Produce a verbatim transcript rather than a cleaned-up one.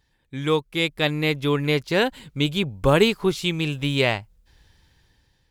लोकें कन्नै जुड़ने च मिगी बड़ी खुशी मिलदी ऐ।